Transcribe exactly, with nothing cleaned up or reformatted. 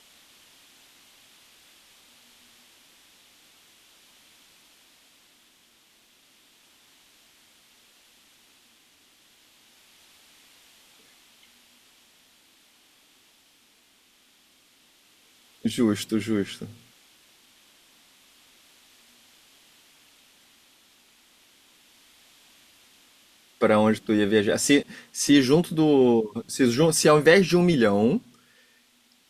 Justo, justo. Para onde tu ia viajar? Se, se junto do. Se, jun- se ao invés de um milhão,